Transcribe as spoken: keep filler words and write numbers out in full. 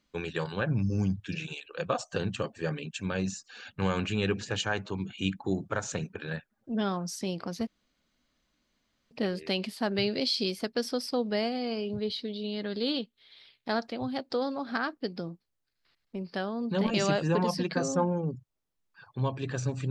Um milhão não é muito dinheiro. É bastante, obviamente, mas não é um dinheiro pra você achar, ai, tô rico pra sempre, né? Não, sim, com certeza. Tem que saber investir. Se a pessoa souber investir o dinheiro ali, ela tem um retorno rápido. Então, Não, tem- aí eu, se é fizer por uma isso que eu. aplicação, uma aplicação